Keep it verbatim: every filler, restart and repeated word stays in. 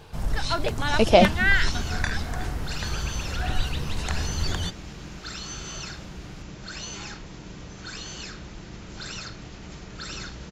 เอาเด็กมารับเลี้ยงอ่ะ